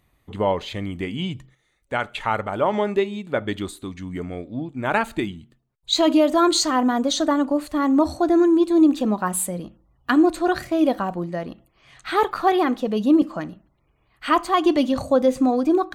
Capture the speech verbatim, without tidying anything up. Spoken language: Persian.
گوار شنیده اید در کربلا مانده اید و به جستجوی موعود نرفته اید. شاگردام شرمنده شدن و گفتن ما خودمون میدونیم که مقصریم، اما تو رو خیلی قبول داریم. هر کاری هم که بگی میکنیم. حتی اگه بگی خودت موعودی ما